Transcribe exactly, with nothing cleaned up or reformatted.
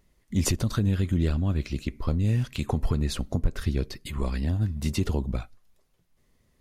Il s'est entraîné régulièrement avec l'équipe première qui comprenait son compatriote ivoirien Didier Drogba.